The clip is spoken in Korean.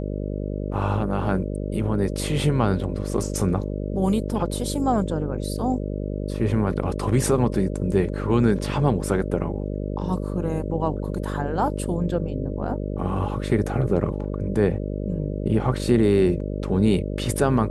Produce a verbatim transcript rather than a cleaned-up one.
아, 나 한 이번에 칠십만 원 정도 썼었나? 모니터가 칠십만 원짜리가 있어? 칠십만 원, 아, 더 비싼 것도 있던데 그거는 차마 못 사겠더라고. 아, 그래. 뭐가 그렇게 달라? 좋은 점이 있는 거야? 아, 확실히 다르더라고. 근데 음. 이게 확실히 돈이 비싼 만큼